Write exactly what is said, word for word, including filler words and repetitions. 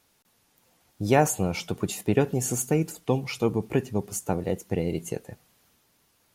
Ясно, что путь вперед не состоит в том, чтобы противопоставлять приоритеты.